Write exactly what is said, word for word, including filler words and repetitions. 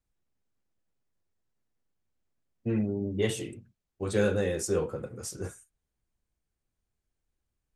嗯，也许，我觉得那也是有可能的事。